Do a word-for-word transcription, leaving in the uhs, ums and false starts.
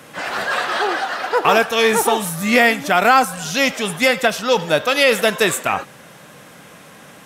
Ale to jest, są zdjęcia, raz w życiu zdjęcia ślubne, to nie jest dentysta.